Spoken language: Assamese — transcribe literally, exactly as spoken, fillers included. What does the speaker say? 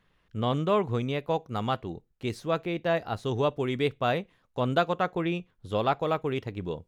নন্দৰ ঘৈণীয়েকক নামাতো কেঁচুৱাকেইটাই আচহুৱা পৰিৱেশ পাই কন্দা কটা কৰি জ্বলা কলা কৰি থাকিব